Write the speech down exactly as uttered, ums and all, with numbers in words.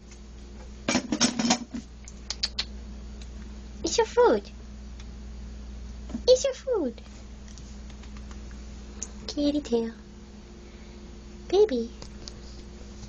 It's your food. It's your food. Kitty tail. Baby.